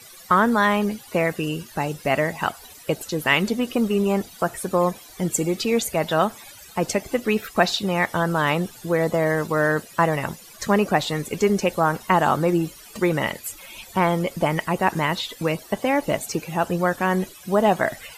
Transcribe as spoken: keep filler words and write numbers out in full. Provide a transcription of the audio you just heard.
Online Therapy by BetterHelp. It's designed to be convenient, flexible, and suited to your schedule. I took the brief questionnaire online where there were, I don't know, twenty questions. It didn't take long at all, maybe three minutes. And then I got matched with a therapist who could help me work on whatever.